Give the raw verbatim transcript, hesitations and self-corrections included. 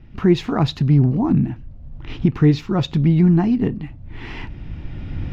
prays for us to be one. He prays for us to be united.